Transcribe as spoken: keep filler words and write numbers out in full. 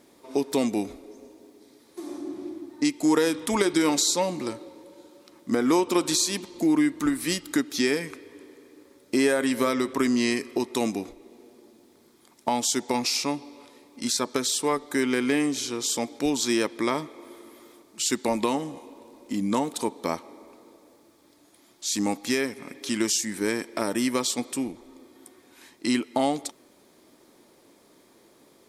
au tombeau. Ils couraient tous les deux ensemble, mais l'autre disciple courut plus vite que Pierre et arriva le premier au tombeau. En se penchant, il s'aperçoit que les linges sont posés à plat. Cependant, il n'entre pas. Simon-Pierre, qui le suivait, arrive à son tour. Il entre